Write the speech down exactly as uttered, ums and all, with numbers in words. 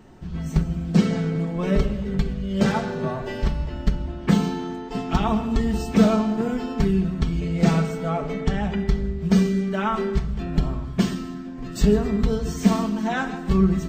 Till the sun had fully